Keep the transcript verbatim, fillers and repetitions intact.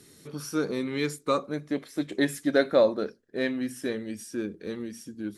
Yapısı N V S nokta net yapısı çok eskide kaldı. M V C, M V C, M V C diyorsun.